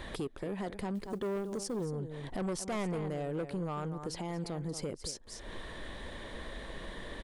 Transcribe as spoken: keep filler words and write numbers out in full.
Keepler had come to the door of the saloon, and was standing there looking on with his hands on his hips.